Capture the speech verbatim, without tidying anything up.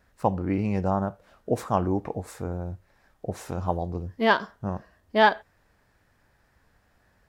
van beweging gedaan heb, of gaan lopen of, uh, of uh, gaan wandelen. Ja. Ja. ja.